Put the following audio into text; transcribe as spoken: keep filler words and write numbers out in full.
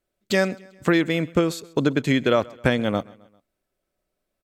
flyr Vimpus och det betyder att pengarna